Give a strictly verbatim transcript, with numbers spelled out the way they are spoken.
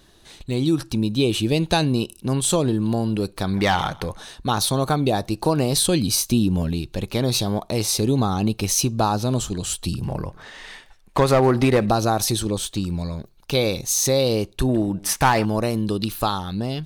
Negli ultimi dieci venti anni non solo il mondo è cambiato, ma sono cambiati con esso gli stimoli, perché noi siamo esseri umani che si basano sullo stimolo. Cosa vuol dire basarsi sullo stimolo? Che se tu stai morendo di fame,